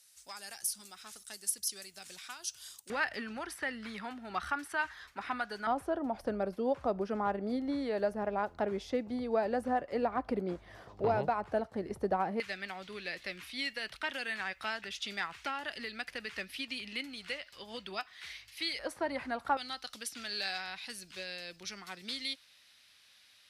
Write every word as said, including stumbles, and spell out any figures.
وعلى رأسهم محافظ قايد السبسي ورضا بالحاج. والمرسل ليهم هم خمسة: محمد الناصر، محسن مرزوق، بوجمعة الرميلي، الأزهر القروي الشابي، والأزهر العكرمي. وبعد تلقي الاستدعاء هذا من عدول تنفيذ تقرر انعقاد اجتماع طارئ للمكتب التنفيذي للنداء غدوة. في الصريح نلقى الناطق باسم الحزب بوجمعة الرميلي